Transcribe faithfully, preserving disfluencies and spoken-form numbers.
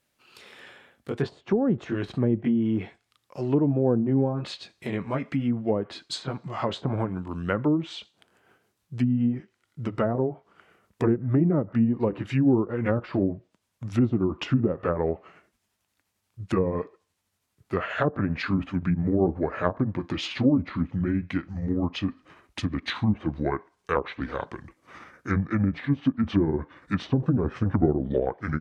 But the story truth may be a little more nuanced, and it might be what some how someone remembers the the battle, but it may not be like if you were an actual visitor to that battle, the the happening truth would be more of what happened, but the story truth may get more to to the truth of what actually happened. And and it's just it's a it's something I think about a lot, and it